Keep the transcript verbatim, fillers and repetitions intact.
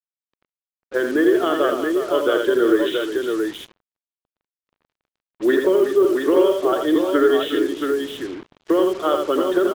and many others of their generation. We also draw our inspiration from our contemporary